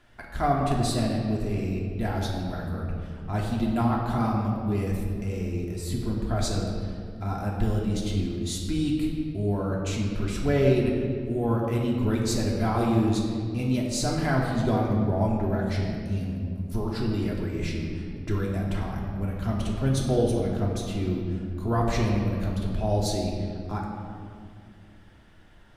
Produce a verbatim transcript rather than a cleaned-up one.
come to the Senate with a dazzling record. Uh, he did not come with a, a super impressive uh, abilities to speak or to persuade or any great set of values, and yet somehow he's gone in the wrong direction in virtually every issue during that time. When it comes to principles, when it comes to corruption, when it comes to policy, uh,